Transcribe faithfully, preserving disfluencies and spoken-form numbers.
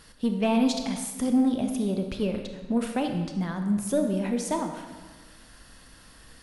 He vanished as suddenly as he had appeared, more frightened now than Sylvia herself.